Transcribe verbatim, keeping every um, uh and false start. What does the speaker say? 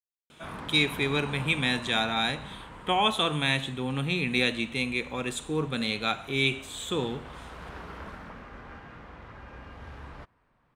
के फेवर में ही मैच जा रहा है। टॉस और मैच दोनों ही इंडिया जीतेंगे और स्कोर बनेगा एक सौ